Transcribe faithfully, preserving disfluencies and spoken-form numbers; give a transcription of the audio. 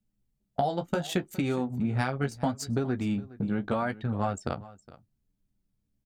All of us should feel we have responsibility with regard to Gaza.